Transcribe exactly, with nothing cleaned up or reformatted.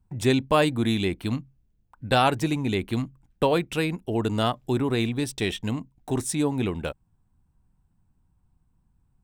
ജൽപായ്ഗുരിയിലേക്കും ഡാർജിലിംഗിലേക്കും toy train ഓടുന്ന ഒരു railway സ്റ്റേഷനും കുർസിയോങ്ങിലുണ്ട്.